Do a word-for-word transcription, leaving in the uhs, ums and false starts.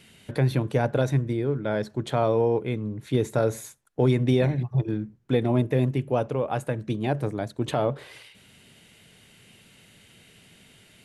Una canción que ha trascendido, la he escuchado en fiestas hoy en día, en el pleno dos mil veinticuatro, hasta en piñatas la he escuchado.